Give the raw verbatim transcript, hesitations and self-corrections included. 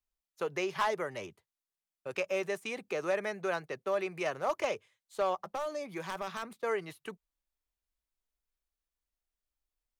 So they hibernate. Okay, es decir, que duermen durante todo el invierno. Okay, so apparently you have a hamster and it's too